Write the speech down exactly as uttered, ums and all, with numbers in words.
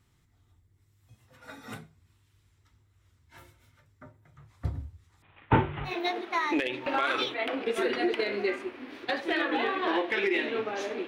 नहीं लोकल बिरयानी